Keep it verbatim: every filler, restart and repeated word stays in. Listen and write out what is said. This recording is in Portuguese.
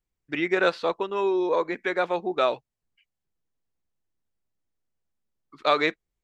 Briga era só quando alguém pegava Rugal. Alguém